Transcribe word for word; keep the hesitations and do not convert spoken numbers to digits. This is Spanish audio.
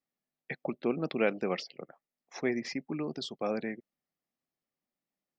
Escultor natural de Barcelona, fue discípulo de su padre.